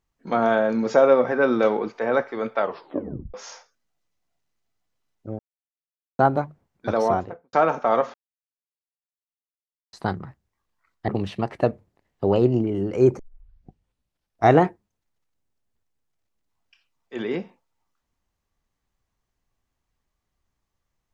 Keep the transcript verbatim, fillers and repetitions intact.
ما المساعدة الوحيدة اللي لو قلتها لك يبقى انت عارفها. بس مساعدة. لو أقصى عليك. عطيتك مساعدة هتعرفها. استنى. هو مش مكتب. هو ايه اللي لقيت؟ آلة. الايه؟